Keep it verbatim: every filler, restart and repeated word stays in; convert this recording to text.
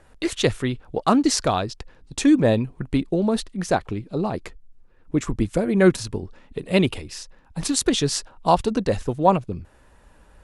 If Geoffrey were undisguised, the two men would be almost exactly alike, which would be very noticeable in any case, and suspicious after the death of one of them.